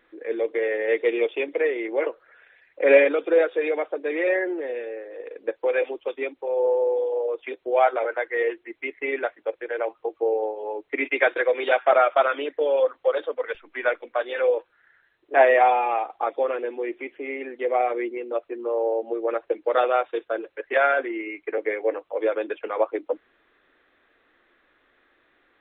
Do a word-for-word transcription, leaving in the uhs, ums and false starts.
es lo que he querido siempre y bueno, el, el otro día se dio bastante bien, eh, después de mucho tiempo sin jugar, la verdad que es difícil, la situación era un poco crítica, entre comillas, para para mí por por eso, porque suplir al compañero eh, a, a Conan es muy difícil, lleva viniendo haciendo muy buenas temporadas, esta en especial, y creo que, bueno, obviamente es una baja importante.